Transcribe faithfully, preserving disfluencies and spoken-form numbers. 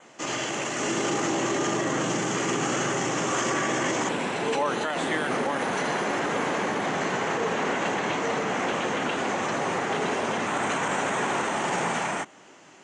Or across here in the morning.